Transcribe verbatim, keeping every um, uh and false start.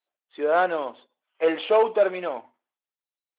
Ciudadanos, el show terminó.